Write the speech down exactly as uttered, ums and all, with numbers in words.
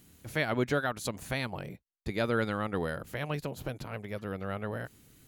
I would jerk out to some family together in their underwear. Families don't spend time together in their underwear.